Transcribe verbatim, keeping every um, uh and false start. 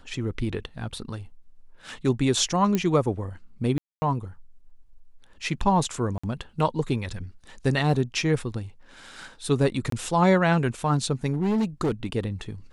she repeated absently. "You'll be as strong as you ever were, maybe stronger." She paused for a moment, not looking at him, then added cheerfully, "So that you can fly around and find something really good to get into.